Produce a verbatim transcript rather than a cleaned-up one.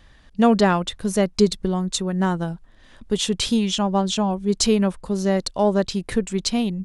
No doubt Cosette did belong to another, but should he, Jean Valjean, retain of Cosette all that he could retain?